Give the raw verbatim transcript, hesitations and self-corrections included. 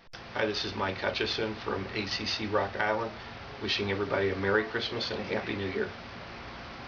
Hi, this is Mike Hutchison from A C C Rock Island, wishing everybody a Merry Christmas and a Happy New Year.